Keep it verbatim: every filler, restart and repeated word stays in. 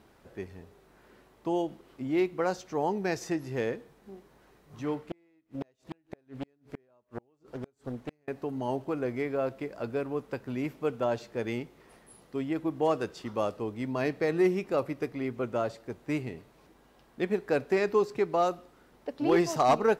पे हैं। तो ये एक बड़ा स्ट्रॉन्ग मैसेज है जो कि नेशनल टेलीविज़न पे आप रोज़ अगर सुनते हैं तो माओ को लगेगा कि अगर वो तकलीफ़ बर्दाश्त करें तो ये कोई बहुत अच्छी बात होगी। माएँ पहले ही काफ़ी तकलीफ़ बर्दाश्त करती हैं, नहीं फिर करते हैं तो उसके बाद वो हिसाब रख